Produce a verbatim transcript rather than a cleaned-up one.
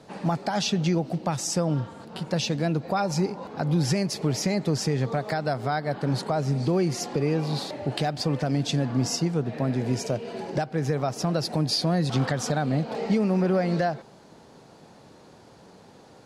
Uma taxa de ocupação que está chegando quase a duzentos por cento, ou seja, para cada vaga temos quase dois presos, o que é absolutamente inadmissível do ponto de vista da preservação das condições de encarceramento, e o número ainda